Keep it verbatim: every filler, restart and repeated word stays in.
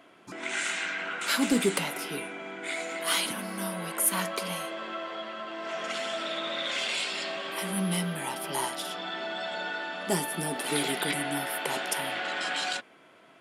How did you get here? I don't know exactly. I remember a flash. That's not really good enough, Captain.